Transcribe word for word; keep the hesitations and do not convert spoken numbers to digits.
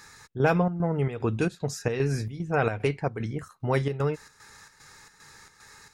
L'amendement numéro deux cent seize vise à la rétablir, moyennant une